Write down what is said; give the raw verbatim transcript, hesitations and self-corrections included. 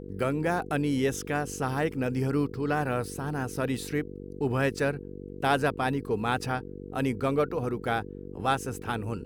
गङ्गा अनि यसका सहायक नदीहरू ठुला र साना सरीसृप, उभयचर, ताजा पानीको माछा अनि गँगटोहरूका वासस्थान हुन्।